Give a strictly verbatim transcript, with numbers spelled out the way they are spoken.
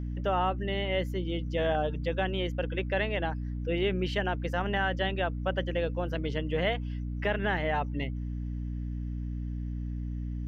तो आपने ऐसे ये जगह नहीं है, इस पर क्लिक करेंगे ना तो ये मिशन आपके सामने आ जाएंगे, आपको पता चलेगा कौन सा मिशन जो है करना है आपने।